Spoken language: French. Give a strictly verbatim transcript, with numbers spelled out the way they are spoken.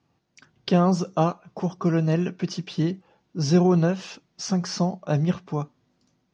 quinze A cours Colonel Petitpied, zéro neuf, cinq cents à Mirepoix